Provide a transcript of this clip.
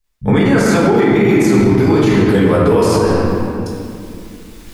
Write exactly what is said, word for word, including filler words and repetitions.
У меня с собой имеется бутылочка кальвадоса.